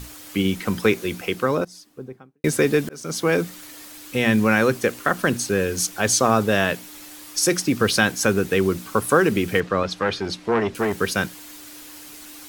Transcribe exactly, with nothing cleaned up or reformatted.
be completely paperless with the companies they did business with. And when I looked at preferences, I saw that sixty percent said that they would prefer to be paperless versus forty-three percent